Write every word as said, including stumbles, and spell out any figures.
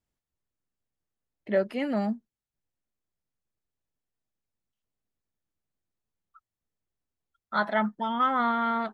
Creo que no. Atrapada.